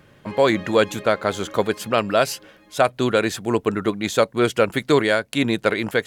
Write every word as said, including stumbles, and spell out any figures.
Melampaui dua juta kasus covid sembilan belas, satu dari sepuluh penduduk di South Wales dan Victoria kini terinfeksi